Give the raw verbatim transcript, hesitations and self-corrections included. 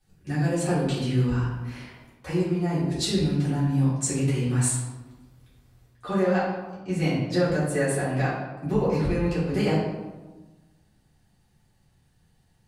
流れ去る気流はたゆみない宇宙の営みを告げています。これは以前城達也さんが某 エフエム 局でや